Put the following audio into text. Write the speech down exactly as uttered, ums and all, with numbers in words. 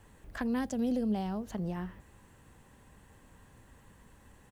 ครั้งหน้าจะไม่ลืมแล้วสัญญา